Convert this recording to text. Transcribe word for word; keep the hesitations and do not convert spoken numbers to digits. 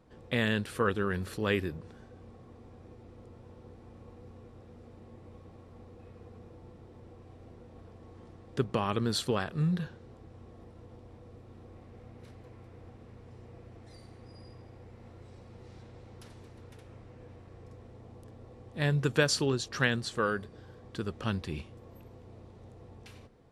and further inflated. The bottom is flattened. And the vessel is transferred to the punty.